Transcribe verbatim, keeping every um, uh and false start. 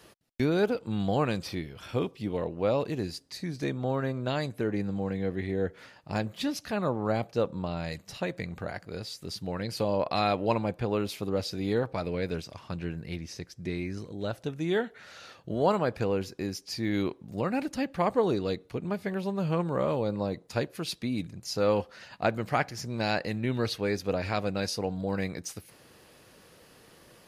Good morning to you. Hope you are well. It is Tuesday morning, nine thirty in the morning over here. I've just kind of wrapped up my typing practice this morning. So uh, one of my pillars for the rest of the year, by the way, there's one hundred eighty-six days left of the year. One of my pillars is to learn how to type properly, like putting my fingers on the home row and like type for speed. And so I've been practicing that in numerous ways, but I have a nice little morning. It's the